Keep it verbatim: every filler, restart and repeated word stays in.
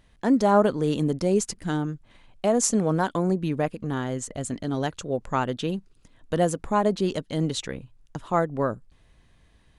Undoubtedly, in the days to come, Edison will not only be recognized as an intellectual prodigy, but as a prodigy of industry, of hard work.